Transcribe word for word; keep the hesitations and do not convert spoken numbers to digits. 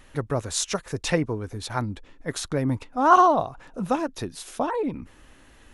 Her brother struck the table with his hand, exclaiming, "Ah, that is fine!"